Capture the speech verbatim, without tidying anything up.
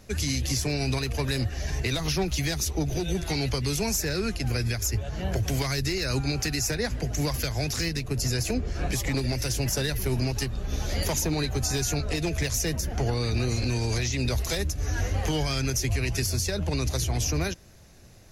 Qui, qui sont dans les problèmes. Et l'argent qu'ils versent aux gros groupes qui n'en ont pas besoin, c'est à eux qui devrait être versé pour pouvoir aider à augmenter les salaires, pour pouvoir faire rentrer des cotisations, puisqu'une augmentation de salaire fait augmenter forcément les cotisations et donc les recettes pour euh, nos, nos régimes de retraite, pour euh, notre sécurité sociale, pour notre assurance chômage.